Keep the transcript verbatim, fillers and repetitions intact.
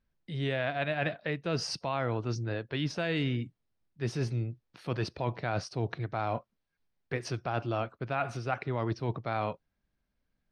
Yeah, and it, and it, it does spiral, doesn't it? But you say this isn't for this podcast talking about bits of bad luck, but that's exactly why we talk about